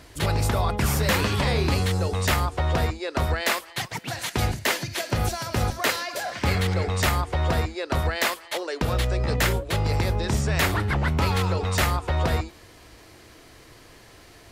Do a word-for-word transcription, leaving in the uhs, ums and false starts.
When they start to say, hey, ain't no time for playing around. Let's get busy cause the time is right. Ain't no time for playing around. Only one thing to do when you hear this sound. Ain't no time for playing.